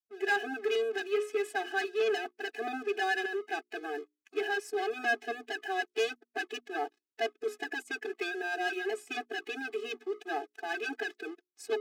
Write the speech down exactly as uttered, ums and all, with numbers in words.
ग्राहमग्रीन्वर्यस्य साहाय्येन प्रथमं विदारणं प्राप्तवान्। यः स्वामिनाथं तथा टेप् पठित्वा तत् पुस्तकस्य कृते नारायणस्य प्रतिनिधिः भूत्वा कार्यं कर्तुं स्व